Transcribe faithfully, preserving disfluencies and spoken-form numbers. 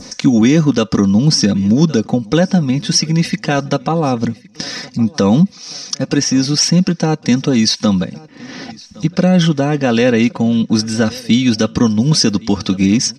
que o erro da pronúncia muda completamente o significado da palavra. Então, é preciso sempre estar atento a isso também. E para ajudar a galera aí com os desafios da pronúncia do português,